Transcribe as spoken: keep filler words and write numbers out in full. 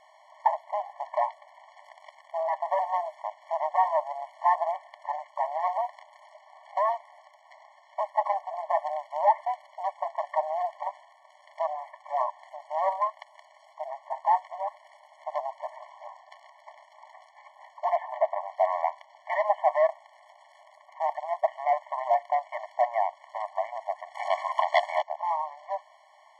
artística. Naturalmente, heredada de mis padres, tan españoles, fue esta continuidad de mis viajes y este acercamiento de nuestro idioma, de nuestra patria y de nuestra profesión. Una segunda pregunta ahora. Queremos saber su opinión personal sobre la estancia en España de los marinos argentinos por compatriotas.